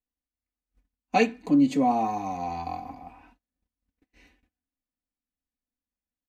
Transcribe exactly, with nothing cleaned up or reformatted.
はい、こんにちは。